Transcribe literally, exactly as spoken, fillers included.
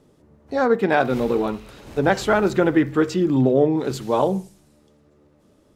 Yeah, we can add another one. The next round is going to be pretty long as well.